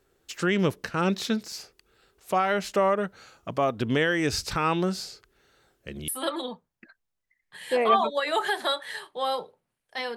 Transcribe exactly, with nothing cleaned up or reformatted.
Stream of Conscience, Firestarter, about Demaryius Thomas. And you...思路。哦，我有可能我。哎呦